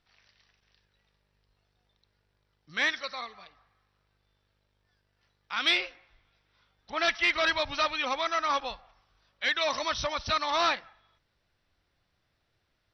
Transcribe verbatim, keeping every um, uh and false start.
main কথা হল ভাই আমি কোনে কি করিব বুঝাবুঝি হব না নহব এইটো অসমৰ সমস্যা নহয়